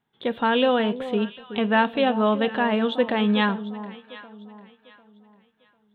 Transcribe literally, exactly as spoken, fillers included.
Κεφάλαιο έξι, εδάφια δώδεκα έως δεκαεννιά.